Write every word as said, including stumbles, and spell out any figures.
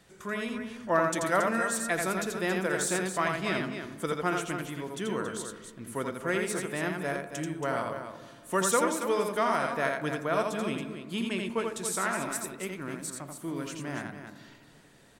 supreme, or unto governors, as unto them that are sent by him, for the punishment of evildoers, and for the praise of them that do well. For so is the will of God, that with well-doing ye may put to silence the ignorance of foolish men.